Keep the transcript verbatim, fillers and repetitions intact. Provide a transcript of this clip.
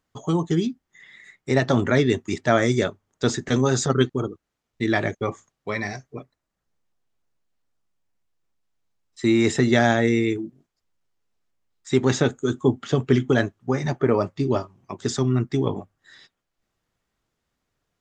juego que vi era Tomb Raider y estaba ella. Entonces tengo esos recuerdos de Lara Croft. Buena. bu- Sí, esa ya es. Sí, pues esas es co- son películas buenas, pero antiguas, aunque son antiguas. Po.